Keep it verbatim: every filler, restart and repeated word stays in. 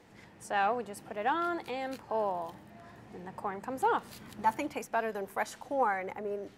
So we just put it on and pull, and the corn comes off. Nothing tastes better than fresh corn. I mean,